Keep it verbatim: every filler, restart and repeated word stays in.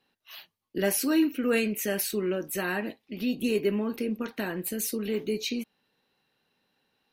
La sua influenza sullo zar gli diede molta importanza sulle decisioni.